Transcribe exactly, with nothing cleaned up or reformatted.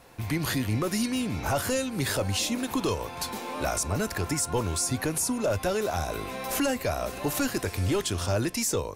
במחירים מדהימים, החל מ-חמישים נקודות. להזמנת כרטיס בונוס היכנסו לאתר אל על. פלייקארד הופך את הקניות שלך לטיסות.